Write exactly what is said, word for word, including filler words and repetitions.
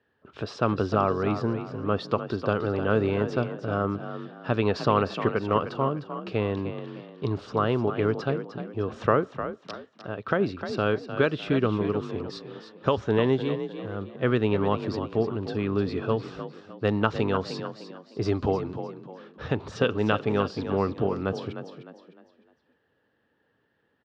for some bizarre reason, and most doctors don't really know the answer, um, having a sinus drip at night time can inflame or irritate your throat. Uh, crazy. So gratitude on the little things. Health and energy. Um, everything in life is important until you lose your health. Then nothing else is important. And certainly nothing else is more important, that's for sure.